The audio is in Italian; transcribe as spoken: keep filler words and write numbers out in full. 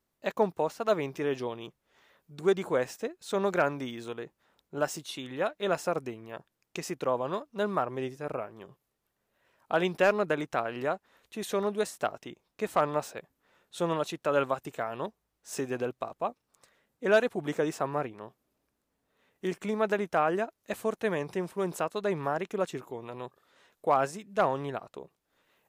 È composta da venti regioni. Due di queste sono grandi isole, la Sicilia e la Sardegna, che si trovano nel Mar Mediterraneo. All'interno dell'Italia ci sono due stati che fanno a sé. Sono la Città del Vaticano, sede del Papa, e la Repubblica di San Marino. Il clima dell'Italia è fortemente influenzato dai mari che la circondano, quasi da ogni lato.